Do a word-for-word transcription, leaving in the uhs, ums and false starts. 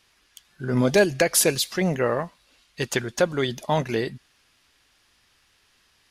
Le modèle d'Axel Springer était le tabloïd anglais